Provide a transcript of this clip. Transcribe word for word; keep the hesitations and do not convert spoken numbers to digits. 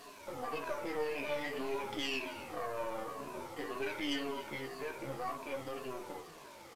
मदद करते रहे हैं, जो कि कैपेबिलिटी है उसकी से निज़ाम के अंदर जो